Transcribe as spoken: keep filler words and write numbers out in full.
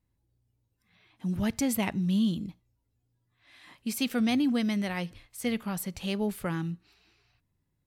And what does that mean? You see, for many women that I sit across the table from,